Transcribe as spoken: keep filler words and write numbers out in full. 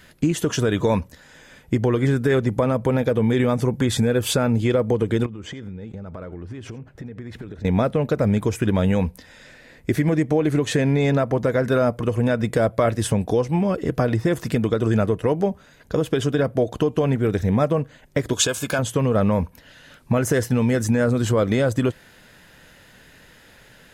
ή στο εξωτερικό. Υπολογίζεται ότι πάνω από ένα εκατομμύριο άνθρωποι συνέρευσαν γύρω από το κέντρο του Σίδνεϊ για να παρακολουθήσουν την επίδειξη πυροτεχνημάτων κατά μήκος του λιμανιού. Η φήμη ότι η πόλη φιλοξενεί ένα από τα καλύτερα πρωτοχρονιάτικα πάρτι στον κόσμο επαληθεύτηκε με τον καλύτερο δυνατό τρόπο, καθώς περισσότεροι από οκτώ τόνοι πυροτεχνημάτων εκτοξεύτηκαν στον ουρανό. Μάλιστα, η αστυνομία της Νέας Νότιας Ουαλίας δήλωσε